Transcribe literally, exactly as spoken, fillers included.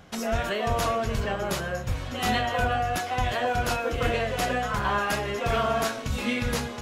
They hold each other, never ever forget that I got you.